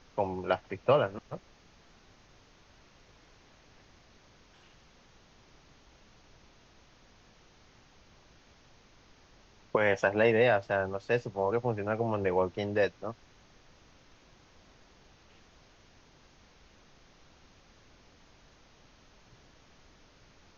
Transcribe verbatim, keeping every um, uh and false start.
con las pistolas, ¿no? Pues esa es la idea, o sea, no sé, supongo que funciona como en The Walking Dead, ¿no?